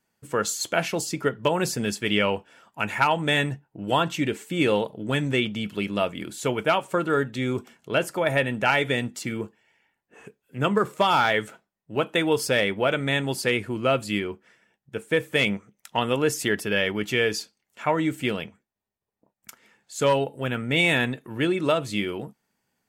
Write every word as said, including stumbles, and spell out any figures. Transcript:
for a special secret bonus in this video on how men want you to feel when they deeply love you. So without further ado, let's go ahead and dive into number five, what they will say, what a man will say who loves you. The fifth thing on the list here today, which is, how are you feeling? So when a man really loves you,